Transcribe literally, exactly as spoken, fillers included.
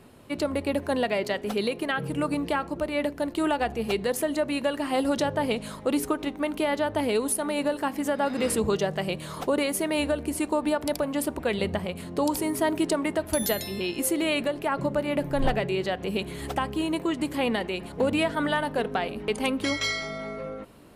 चमड़े के ढक्कन लगाए जाते हैं, लेकिन आखिर लोग इनकी आंखों पर यह ढक्कन क्यों लगाते हैं? दरअसल जब ईगल घायल हो जाता है और इसको ट्रीटमेंट किया जाता है, उस समय ईगल काफी ज्यादा अग्रेसिव हो जाता है और ऐसे में ईगल किसी को भी अपने पंजों से पकड़ लेता है तो उस इंसान की चमड़ी तक फट जाती है। इसीलिए ईगल की आंखों पर यह ढक्कन लगा दिए जाते हैं ताकि इन्हें कुछ दिखाई ना दे और ये हमला ना कर पाए। Thank you.